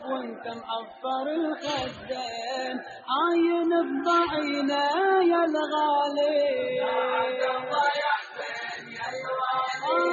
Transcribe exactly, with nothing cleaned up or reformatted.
وانت معفر الخدين عاين بضعينا يا الغالي.